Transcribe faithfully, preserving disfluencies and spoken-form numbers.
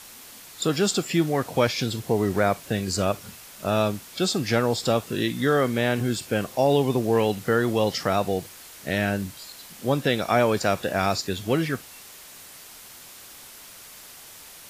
So just a few more questions before we wrap things up. Um, just some general stuff. You're a man who's been all over the world, very well traveled, and one thing I always have to ask is, what is your